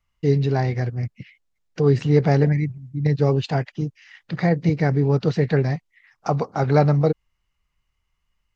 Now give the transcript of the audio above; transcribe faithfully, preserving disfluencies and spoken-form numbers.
Change लाए घर में. तो इसलिए पहले मेरी दीदी ने जॉब स्टार्ट की. तो खैर ठीक है, अभी वो तो सेटल्ड है. अब अगला नंबर